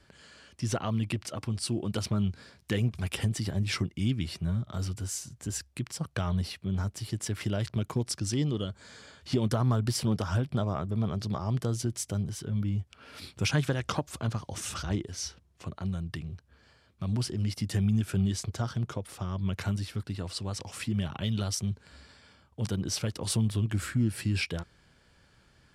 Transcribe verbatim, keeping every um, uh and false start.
Diese Abende gibt's ab und zu und dass man denkt, man kennt sich eigentlich schon ewig, ne? Also das, das gibt's doch gar nicht. Man hat sich jetzt ja vielleicht mal kurz gesehen oder hier und da mal ein bisschen unterhalten, aber wenn man an so einem Abend da sitzt, dann ist irgendwie, wahrscheinlich weil der Kopf einfach auch frei ist von anderen Dingen. Man muss eben nicht die Termine für den nächsten Tag im Kopf haben, man kann sich wirklich auf sowas auch viel mehr einlassen und dann ist vielleicht auch so ein, so ein Gefühl viel stärker.